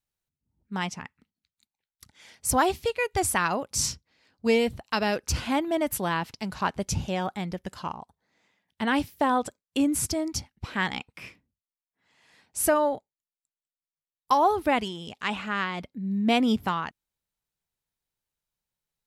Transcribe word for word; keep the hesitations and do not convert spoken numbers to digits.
my time. So I figured this out with about ten minutes left and caught the tail end of the call. And I felt instant panic. So already I had many thoughts.